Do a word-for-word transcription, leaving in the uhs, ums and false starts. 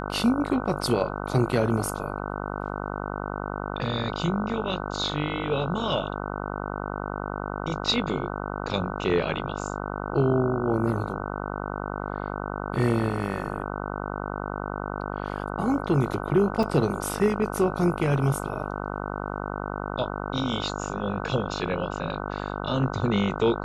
金魚鉢は関係ありますか？えー金魚鉢はまあ、一部関係あります。おー、なるほど。えー、アントニーとクレオパトラの性別は関係ありますか？あ、いい質問かもしれません。アントニーと